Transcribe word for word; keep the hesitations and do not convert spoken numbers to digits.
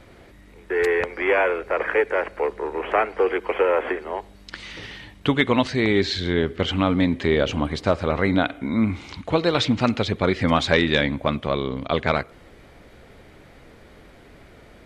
de enviar tarjetas por, por los santos y cosas así, ¿no? Tú que conoces eh, personalmente a Su Majestad, a la Reina, ¿cuál de las infantas se parece más a ella en cuanto al, al carácter?